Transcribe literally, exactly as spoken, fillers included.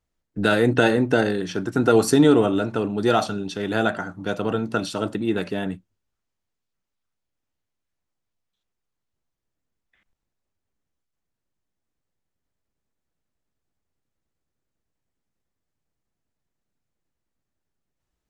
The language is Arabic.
ده انت انت شديت انت والسينيور، ولا انت والمدير عشان شايلها لك باعتبار ان انت اللي اشتغلت بايدك يعني؟